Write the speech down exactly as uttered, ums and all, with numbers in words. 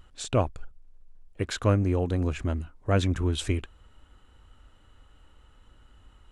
"Stop!" exclaimed the old Englishman, rising to his feet.